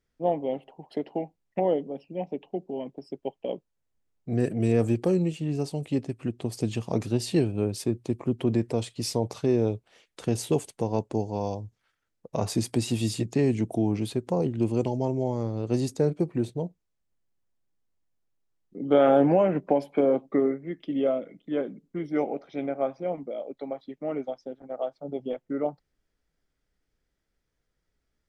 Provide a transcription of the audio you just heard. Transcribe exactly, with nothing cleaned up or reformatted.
Non, bah, je trouve que c'est trop. Ouais, bah, sinon, c'est trop pour un P C portable. Mais, mais il n'y avait pas une utilisation qui était plutôt, c'est-à-dire agressive. euh, C'était plutôt des tâches qui sont très, euh, très soft par rapport à, à ses spécificités. Du coup, je sais pas, il devrait normalement euh, résister un peu plus, non? Ben, moi, je pense que, que vu qu'il y a, qu'il y a plusieurs autres générations, ben, automatiquement, les anciennes générations deviennent plus lentes.